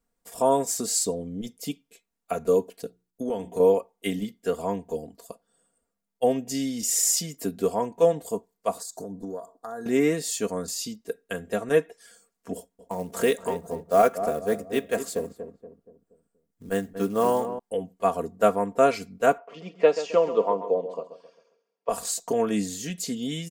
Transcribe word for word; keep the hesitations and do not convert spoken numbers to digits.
France sont mythique, adopte ou encore élite rencontre. On dit site de rencontre parce qu'on doit aller sur un site internet pour entrer en contact avec des personnes. Maintenant, on parle davantage d'applications de rencontres parce qu'on les utilise